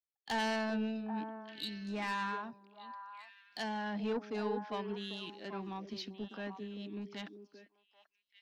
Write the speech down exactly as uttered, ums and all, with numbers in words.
Um, ja, uh, heel veel van die romantische boeken die nu tegenwoordig